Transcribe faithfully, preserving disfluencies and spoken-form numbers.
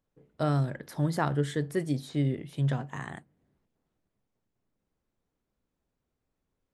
呃，从小就是自己去寻找答案。